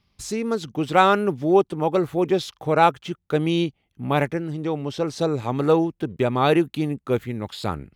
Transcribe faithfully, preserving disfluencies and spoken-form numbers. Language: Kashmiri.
سٕے منٛز گُزران، ووت مۄغل فوجس خوراکٕچ کٔمی، مرہٹھن ہٕنٛدٮ۪و مُسلسل حملو تہٕ بٮ۪مارِیو کِنۍ کٲفی نۄقصان۔